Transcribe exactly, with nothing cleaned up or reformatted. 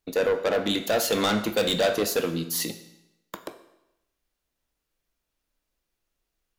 Interoperabilità semantica di dati e servizi.